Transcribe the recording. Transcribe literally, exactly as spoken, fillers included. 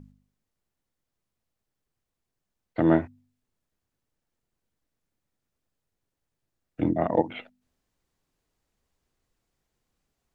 تمام. المعقول.